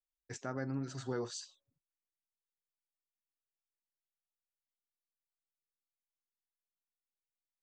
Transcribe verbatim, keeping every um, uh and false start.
estaba en uno de esos juegos.